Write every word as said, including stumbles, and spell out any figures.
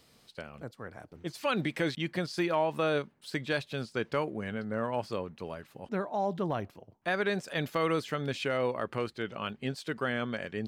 down. That's where it happens. It's fun because you can see all the suggestions that don't win, and they're also delightful. They're all delightful. Evidence and photos from the show are posted on Instagram at